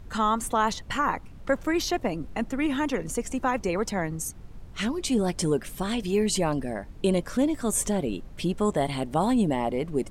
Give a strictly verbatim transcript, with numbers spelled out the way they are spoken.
com slash pack for free shipping and three sixty-five day returns. How would you like to look five years younger? In a clinical study, people that had volume added with